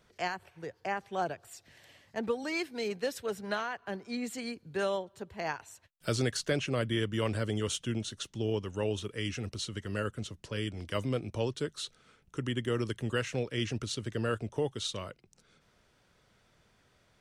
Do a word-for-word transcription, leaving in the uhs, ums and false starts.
athletics. And believe me, this was not an easy bill to pass. As an extension idea beyond having your students explore the roles that Asian and Pacific Americans have played in government and politics could be to go to the Congressional Asian Pacific American Caucus site.